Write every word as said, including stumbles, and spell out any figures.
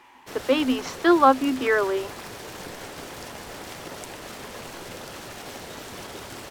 The babies still love you dearly.